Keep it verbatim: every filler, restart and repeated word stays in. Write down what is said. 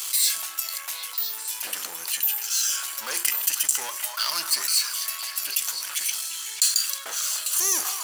thirty-four inches. Make it thirty-four ounces. thirty-four inches. Whew.